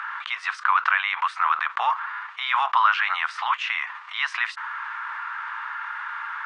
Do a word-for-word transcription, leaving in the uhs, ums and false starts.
Кизевского троллейбусного депо и его положение в случае, если...